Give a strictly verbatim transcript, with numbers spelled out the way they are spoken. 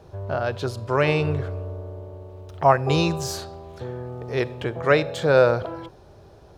uh, just bring our needs. It great uh,